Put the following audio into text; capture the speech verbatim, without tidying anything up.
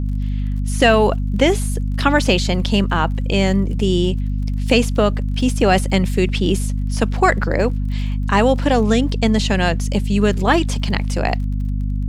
So this conversation came up in the Facebook P C O S and Food Peace support group. I will put a link in the show notes if you would like to connect to it.